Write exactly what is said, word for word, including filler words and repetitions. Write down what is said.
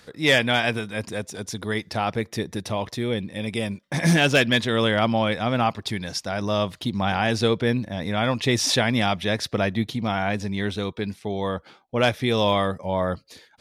Yeah, no, that's that's that's a great topic to, to talk to, and and again, as I'd mentioned earlier, I'm always I'm an opportunist. I love keeping my eyes open. Uh, you know, I don't chase shiny objects, but I do keep my eyes and ears open for what I feel are are